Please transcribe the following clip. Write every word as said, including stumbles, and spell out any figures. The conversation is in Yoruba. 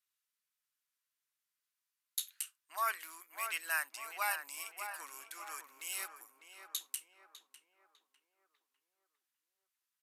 Mọ́ọ̀lù Maryland wà ní Ìkòròdú Road ní Èkó.